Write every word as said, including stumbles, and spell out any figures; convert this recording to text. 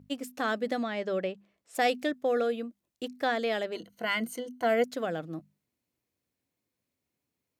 League സ്ഥാപിതമായതോടെ cycle പോളോയും ഇക്കാലയളവിൽ ഫ്രാൻസിൽ തഴച്ചുവളർന്നു.